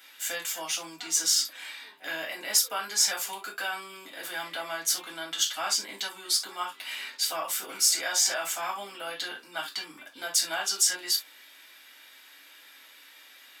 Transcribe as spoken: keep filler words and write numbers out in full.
Feldforschung dieses äh, N S-Bandes hervorgegangen. Wir haben damals sogenannte Straßeninterviews gemacht. Es war auch für uns die erste Erfahrung, Leute nach dem Nationalsozialismus